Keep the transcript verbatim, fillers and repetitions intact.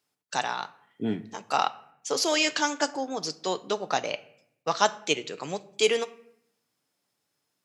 から、うん、なんか そ, そういう感覚をもうずっとどこかで分かってるというか持ってるの